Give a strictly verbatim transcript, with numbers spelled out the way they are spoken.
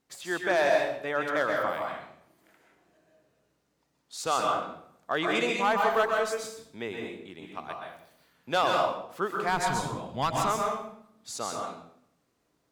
to your bed, they are terrifying. Son, are you eating pie for breakfast? Me, eating pie. No, fruit casserole. Want some? Son.